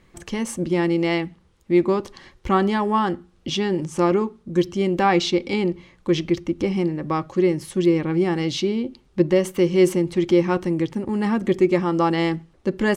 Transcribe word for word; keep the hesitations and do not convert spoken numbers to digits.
kes biyanîne. Wî got piraniya wan jin zarok girtiyên Daişê ên ku ji girtîgehên li bakurên Sûriyeyê reviyan e jî bi destê hêzên Tirkiyeyê hatin girtin û nehat girtîgehan dane. Di